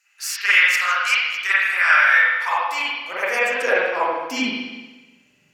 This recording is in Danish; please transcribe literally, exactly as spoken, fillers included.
Skal jeg træde ind i den her parodi? Hvordan kan jeg synes, det er en parodi?